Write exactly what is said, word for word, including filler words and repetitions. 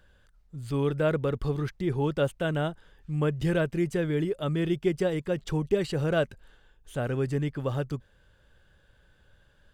जोरदार बर्फवृष्टी होत असताना मध्यरात्रीच्या वेळी अमेरिकेच्या एका छोट्या शहरात सार्वजनिक वाहतूक